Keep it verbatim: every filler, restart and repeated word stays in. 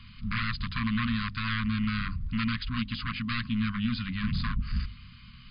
blast a ton of money out there, and then uh, the next week you switch it back and you never use it again. So